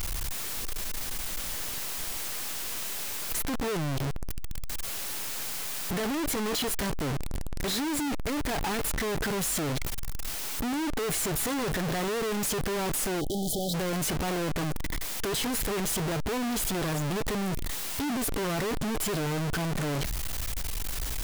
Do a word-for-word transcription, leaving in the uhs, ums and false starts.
Вступление. Давайте на чистоту. Жизнь – это адская карусель. Мы то всецело контролируем ситуацию и наслаждаемся полетом, то чувствуем себя полностью разбитыми и бесповоротно теряем контроль.